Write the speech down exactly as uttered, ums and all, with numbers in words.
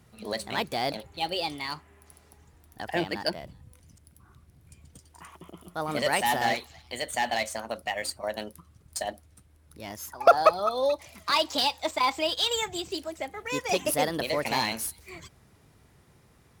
You listening? Am I dead? Yeah, we end now. Okay, I'm not so. dead. Well, on is the bright side... I, is it sad that I still have a better score than Zed? Yes. Hello? I can't assassinate any of these people except for Riven! You picked Zed in the four times.